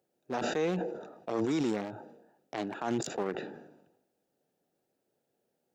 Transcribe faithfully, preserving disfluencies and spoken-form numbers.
Laffey, Aurelia, and Hunsford.